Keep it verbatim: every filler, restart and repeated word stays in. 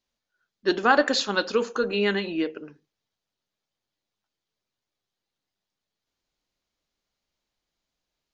De doarkes fan 'e trûfke giene iepen.